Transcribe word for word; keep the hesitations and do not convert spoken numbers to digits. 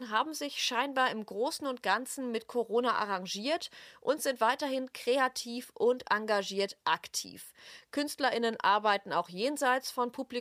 haben sich scheinbar im Großen und Ganzen mit Corona arrangiert und sind weiterhin kreativ und engagiert aktiv. KünstlerInnen arbeiten auch jenseits von Publikum